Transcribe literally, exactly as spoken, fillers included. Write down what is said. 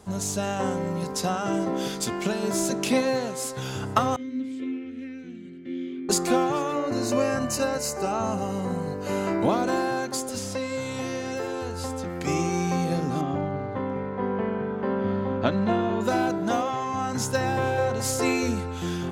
And your time to place a kiss on the forehead. As cold as winter's dawn. What ecstasy it is to be alone. I know that no one's there to see